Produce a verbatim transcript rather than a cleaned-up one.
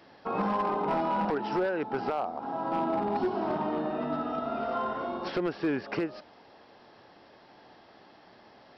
But it's really bizarre. Some of Sue's kids